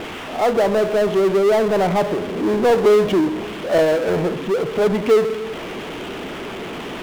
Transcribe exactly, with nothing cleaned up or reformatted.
As Americans say, it ain't going to happen. We're not going to uh, predicate